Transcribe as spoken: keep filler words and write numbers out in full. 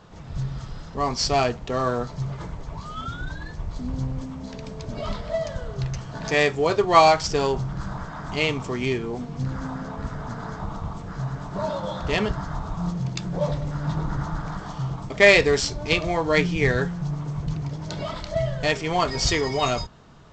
Wrong side, durr. Okay, avoid the rocks, they'll aim for you. Damn it. Okay, there's eight more right here. And if you want the secret one-up,